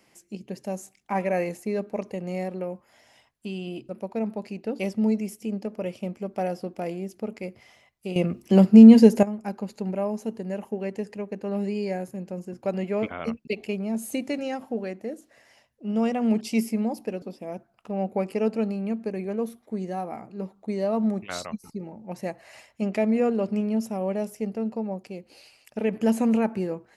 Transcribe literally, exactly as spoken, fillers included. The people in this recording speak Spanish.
y tú estás agradecido por tenerlo y tampoco eran poquitos. Es muy distinto, por ejemplo, para su país porque em, los niños están acostumbrados a tener juguetes creo que todos los días. Entonces, cuando yo era Claro, pequeña sí tenía juguetes, no eran muchísimos, pero o sea, como cualquier otro niño, pero yo los cuidaba, los cuidaba claro, muchísimo. O sea, en cambio, los niños ahora sienten como que reemplazan rápido.